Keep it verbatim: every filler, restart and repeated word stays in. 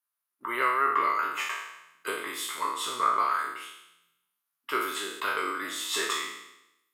We are obliged, at least once in our lives, to visit the holy city.